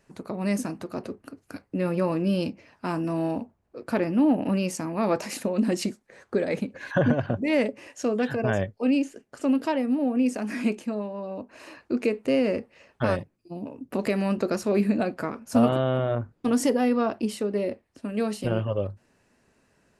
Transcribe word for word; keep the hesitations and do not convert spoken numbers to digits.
とかお姉さんとかとかのように、あの、彼のお兄さんは私と同じぐらいで、そう、だからはい。お兄さん、その彼もお兄さんの影響を受けて、あはい。の、ポケモンとかそういうなんか、その、あその世代は一緒で、その両親も、なるほど。